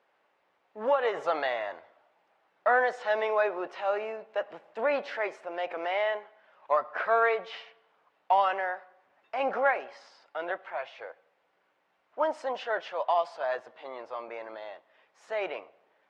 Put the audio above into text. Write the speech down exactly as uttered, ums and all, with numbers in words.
What is a man? Ernest Hemingway would tell you that the three traits that make a man are courage, honor, and grace under pressure. Winston Churchill also has opinions on being a man, stating